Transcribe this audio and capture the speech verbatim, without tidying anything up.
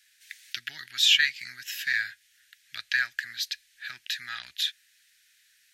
The boy was shaking with fear, but the alchemist helped him out.